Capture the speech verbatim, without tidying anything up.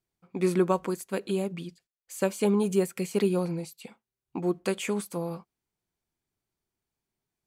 без любопытства и обид, совсем не детской серьезностью, будто чувствовал.